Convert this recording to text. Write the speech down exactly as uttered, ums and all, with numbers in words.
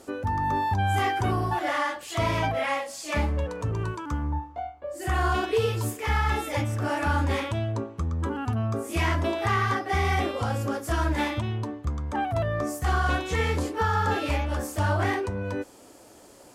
za króla przebrać się, zrobić z gazet koronę, z jabłka berło złocone, stoczyć boje pod stołem.